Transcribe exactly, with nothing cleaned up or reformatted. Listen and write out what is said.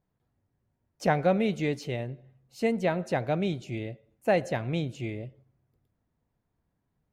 讲个秘诀前，先讲讲个秘诀，再讲秘诀。